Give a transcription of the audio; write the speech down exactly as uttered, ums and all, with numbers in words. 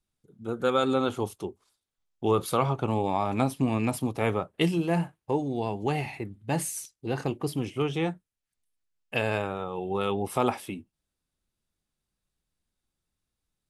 ده, ده بقى اللي انا شفته. وبصراحة كانوا ناس م... ناس متعبة، إلا هو واحد بس دخل قسم جيولوجيا آه و... وفلح فيه.